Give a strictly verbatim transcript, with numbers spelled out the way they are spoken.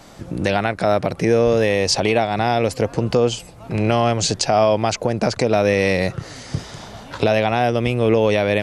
de ganar cada partido, de salir a ganar los tres puntos. No hemos echado más cuentas que la de, la de ganar el domingo y luego ya veremos.